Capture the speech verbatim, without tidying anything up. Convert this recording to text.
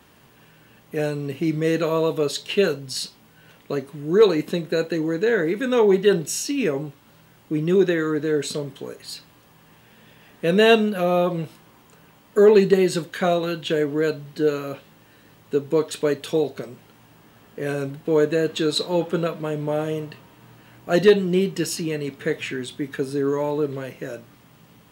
And he made all of us kids like really think that they were there. Even though we didn't see them, we knew they were there someplace. And then um, early days of college, I read uh, the books by Tolkien. And boy, that just opened up my mind. I didn't need to see any pictures because they were all in my head.